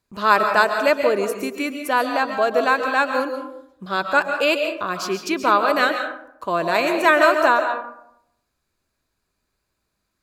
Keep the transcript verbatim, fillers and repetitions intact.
भारतांतले परिस्थितींत जाल्ल्या बदलांक लागून म्हाका एक आशेची भावना खोलायेन जाणवता.